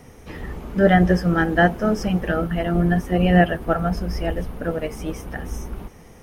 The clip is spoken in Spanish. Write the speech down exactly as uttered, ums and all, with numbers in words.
Durante su mandato se introdujeron una serie de reformas sociales progresistas.